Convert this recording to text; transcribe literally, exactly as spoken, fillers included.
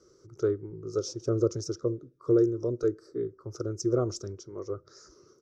Tutaj zacznę, chciałem zacząć też kon, kolejny wątek konferencji w Ramstein, czy może